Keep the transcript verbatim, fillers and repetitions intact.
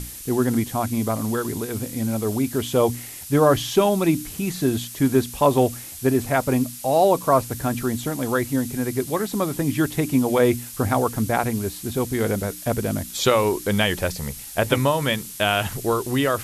that we're going to be talking about on Where We Live in another week or so. There are so many pieces to this puzzle that is happening all across the country and certainly right here in Connecticut. What are some of the things you're taking away from how we're combating this this opioid ep- epidemic? So, and now you're testing me. At the moment, uh, we're, we are